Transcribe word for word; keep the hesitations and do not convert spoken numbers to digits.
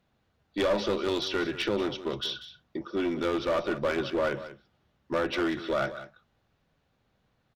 He also illustrated children's books, including those authored by his wife, Marjorie Flack.